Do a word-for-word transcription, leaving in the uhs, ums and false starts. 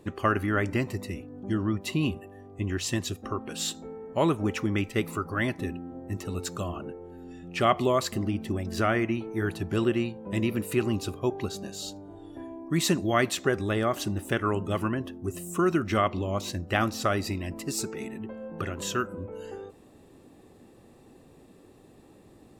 and part of your identity, your routine, and your sense of purpose, all of which we may take for granted until it's gone. Job loss can lead to anxiety, irritability, and even feelings of hopelessness. Recent widespread layoffs in the federal government, with further job loss and downsizing anticipated but uncertain,